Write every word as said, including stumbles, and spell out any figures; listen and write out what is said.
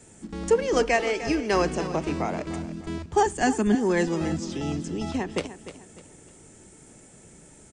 So when you look at it, you know it's a fluffy product. Plus, as someone who wears women's jeans, we can't fit